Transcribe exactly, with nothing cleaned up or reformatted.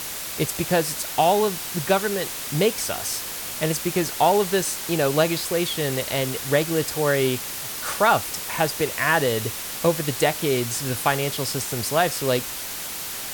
It's because it's all of the government makes us. And it's because all of this, you know, legislation and regulatory cruft has been added over the decades of the financial system's life. So, like,